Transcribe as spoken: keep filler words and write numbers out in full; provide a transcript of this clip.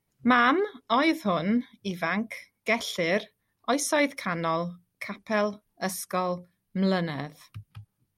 Mam oedd hwn, ifanc, gellir, oesoedd canol, capel, ysgol, mlynedd.